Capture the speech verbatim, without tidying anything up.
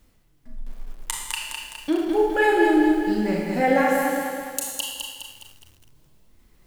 Ŋkugbenu le Hellas.